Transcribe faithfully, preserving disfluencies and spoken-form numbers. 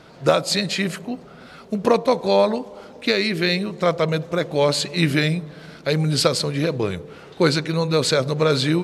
dado científico, um protocolo que aí vem o tratamento precoce e vem a imunização de rebanho, coisa que não deu certo no Brasil.